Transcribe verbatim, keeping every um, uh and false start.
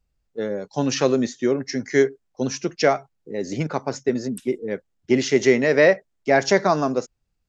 e, konuşalım istiyorum. Çünkü konuştukça e, zihin kapasitemizin ge- e, gelişeceğine ve gerçek anlamda